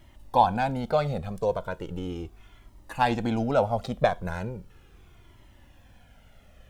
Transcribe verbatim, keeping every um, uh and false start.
ก่อนหน้านี้ก็เห็นทำตัวปกติดีใครจะไปรู้แหละว่าเขาคิดแบบนั้น